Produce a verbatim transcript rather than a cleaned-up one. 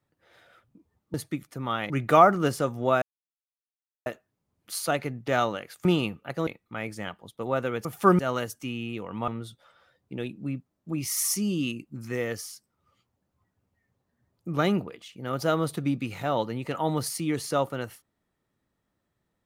to speak to my, regardless of what psychedelics, for me, I can only my examples, but whether it's for L S D or mums, you know, we we see this language, you know, it's almost to be beheld, and you can almost see yourself in a